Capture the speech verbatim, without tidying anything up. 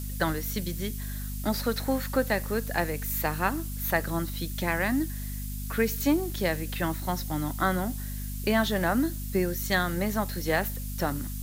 Dans le C B D, on se retrouve côte à côte avec Sarah, sa grande fille Karen, Christine qui a vécu en France pendant un an, et un jeune homme, béotien mais enthousiaste, Tom.